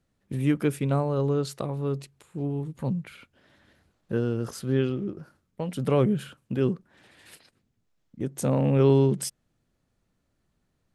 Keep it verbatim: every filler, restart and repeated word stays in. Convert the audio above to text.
viu que afinal ela estava, tipo, pronto, a receber, pronto, drogas dele. E então ele